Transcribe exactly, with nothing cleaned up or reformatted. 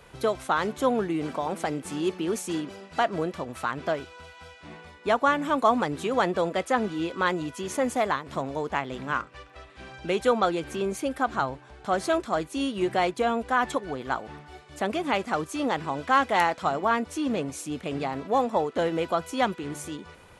族反中亂港分子表示不滿同反對。有關香港民主運動嘅爭議蔓延至新西蘭同澳大利亞。美中貿易戰升級後，台商台資預計將加速回流。曾經係投資銀行家嘅台灣知名時評人汪浩對美國之音表示，